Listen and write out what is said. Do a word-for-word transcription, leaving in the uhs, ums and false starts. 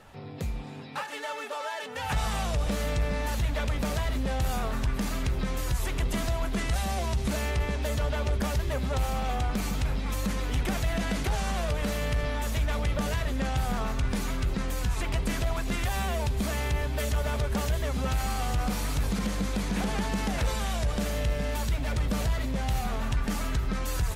I think that we've all had enough. I think that we've all had enough. Sick of dealing with the old plan. They know that we're calling it wrong. You got me like, oh yeah, I think that we've all had enough. Sick of dealing with the old plan. They know that we're calling it wrong. Hey, oh yeah, I think that we've all had enough.